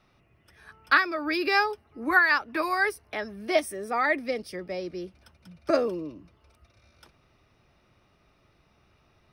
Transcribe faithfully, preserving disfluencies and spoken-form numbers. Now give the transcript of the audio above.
I'm Arrigo, we're outdoors, and this is our adventure, baby. Boom.